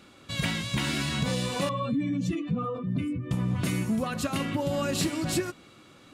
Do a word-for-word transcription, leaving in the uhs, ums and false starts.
Oh, here she comes. Watch out, boy, she'll choose.